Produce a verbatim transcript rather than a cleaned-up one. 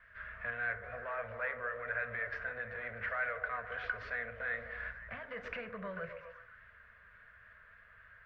And a, a lot of labor would have had to be extended to even try to accomplish the same thing. And it's capable of